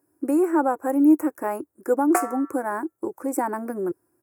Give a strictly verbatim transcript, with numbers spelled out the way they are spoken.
बे हाबाफारिनि थाखाय गोबां सुबुंफोरा उखैजानांदोंमोन।